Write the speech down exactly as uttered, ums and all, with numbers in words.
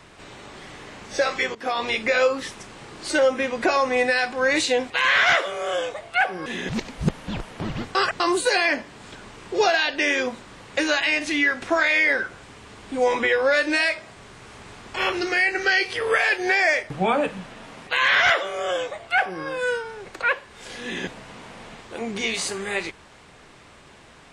Some people call me a ghost. Some people call me an apparition. I'm saying, what I do is I answer your prayer. You want to be a redneck? I'm the man to make you redneck. What? I'm gonna give you some magic.